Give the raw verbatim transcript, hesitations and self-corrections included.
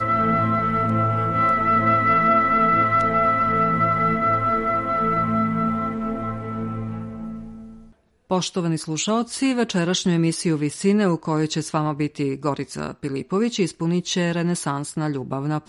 Poštovani slušaoci, večerašnju emisiju Visine u kojoj će s vama biti Gorica Pilipović ispunit će renesansna ljubavna